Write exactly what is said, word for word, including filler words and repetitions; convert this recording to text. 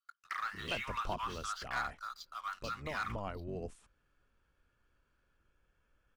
Let the populace die, but not my wolf.